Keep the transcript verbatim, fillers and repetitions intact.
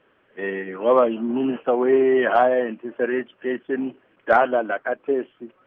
eh waba minister we higher and tertiary education dala lakatesi